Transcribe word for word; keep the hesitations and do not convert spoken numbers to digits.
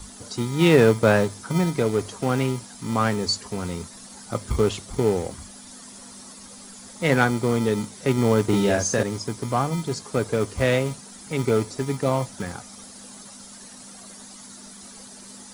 to you, but I'm going to go with twenty minus twenty, a push-pull. And I'm going to ignore the uh, settings at the bottom, just click OK and go to the golf map.